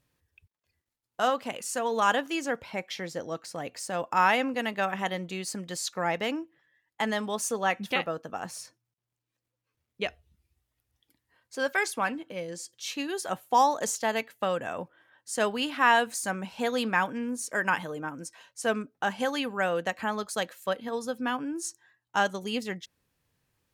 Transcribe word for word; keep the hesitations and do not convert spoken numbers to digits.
Okay, so a lot of these are pictures, it looks like. So I am going to go ahead and do some describing, and then we'll select okay. for both of us. Yep. So the first one is choose a fall aesthetic photo. So we have some hilly mountains, or not hilly mountains, some a hilly road that kind of looks like foothills of mountains. Uh, the leaves are